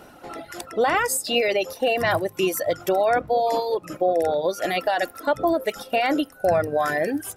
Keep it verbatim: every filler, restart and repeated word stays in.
Last year, they came out with these adorable bowls, and I got a couple of the candy corn ones.